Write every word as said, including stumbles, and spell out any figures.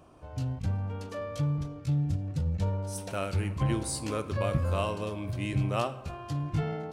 Старый блюз над бокалом вина